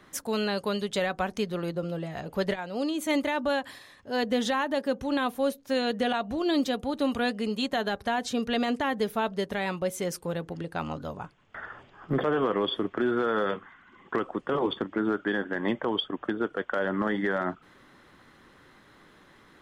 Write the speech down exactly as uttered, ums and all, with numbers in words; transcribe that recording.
În conducerea partidului, domnule Codreanu. Unii se întreabă uh, deja dacă P U N a fost uh, de la bun început un proiect gândit, adaptat și implementat de fapt de Traian Băsescu în Republica Moldova. Într-adevăr, o surpriză plăcută, o surpriză binevenită, o surpriză pe care noi uh,